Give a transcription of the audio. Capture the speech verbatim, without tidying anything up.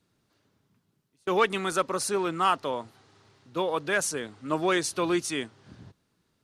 Сьогодні ми запросили НАТО до Одеси, нової столиці